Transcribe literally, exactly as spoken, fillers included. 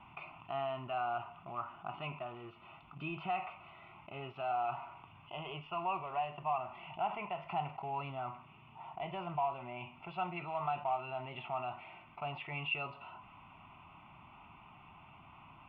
and uh, or I think that is D-Tech, is uh, it's the logo right at the bottom, and I think that's kind of cool. You know, it doesn't bother me. For some people, it might bother them. They just want to plain screen shields.